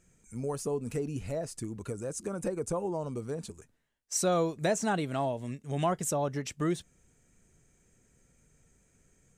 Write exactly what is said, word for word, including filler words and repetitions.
more so than K D has to, because that's going to take a toll on him eventually. So that's not even all of them. Well, Marcus Aldridge, Bruce